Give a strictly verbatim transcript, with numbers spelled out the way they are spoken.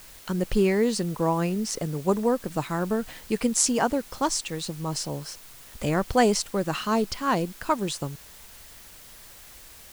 On the piers and groins and the woodwork of the harbor, you can see other clusters of mussels. They are placed where the high tide covers them.